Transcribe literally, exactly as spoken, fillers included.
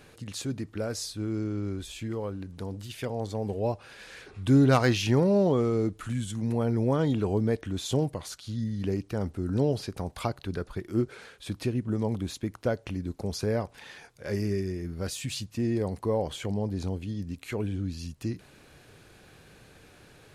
Il se déplace euh, sur, dans différents endroits de la région, euh, plus ou moins loin. Ils remettent le son parce qu'il a été un peu long, cet entracte d'après eux. Ce terrible manque de spectacles et de concerts et va susciter encore sûrement des envies et des curiosités.